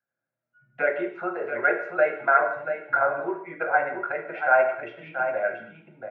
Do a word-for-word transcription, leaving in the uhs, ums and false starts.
Der Gipfel des Red Slave Mountain kann nur über einen Klettersteig bestiegen werden.